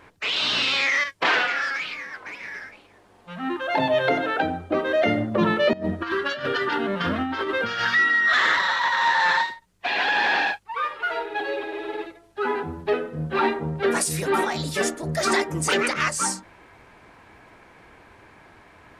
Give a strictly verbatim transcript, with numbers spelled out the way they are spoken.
Was für gräuliche Spukgestalten sind das?